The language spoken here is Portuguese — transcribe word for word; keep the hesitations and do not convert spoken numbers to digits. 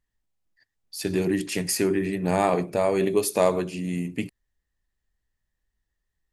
C D ori- tinha que ser original e tal. Ele gostava de